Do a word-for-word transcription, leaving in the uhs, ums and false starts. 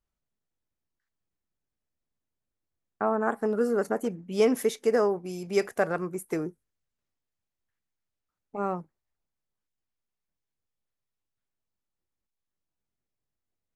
اه انا عارفه ان الرز البسمتي بينفش كده وبيكتر لما بيستوي. اه.